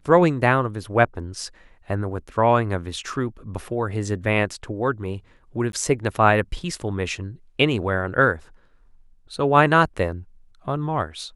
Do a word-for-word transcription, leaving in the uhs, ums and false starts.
throwing down of his weapons and the withdrawing of his troop before his advance toward me would have signified a peaceful mission anywhere on Earth. So why not, then, on Mars?